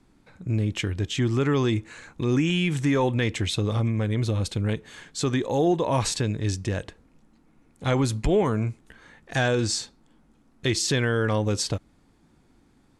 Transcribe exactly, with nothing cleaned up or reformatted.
nature, that you literally leave the old nature. So I'm, my name is Austin, right? So the old Austin is dead. I was born as a sinner and all that stuff.